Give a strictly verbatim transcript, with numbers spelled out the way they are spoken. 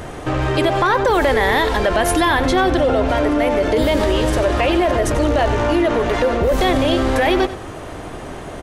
இதை பார்த்த உடனே அந்த பஸ்ல அஞ்சாவது ரோல உட்காந்துருந்த இந்த டில்லன் ரீவ்ஸ் அவர் கையில இருந்த ஸ்கூல் பேக் கீழே போட்டுட்டு உடனே டிரைவர்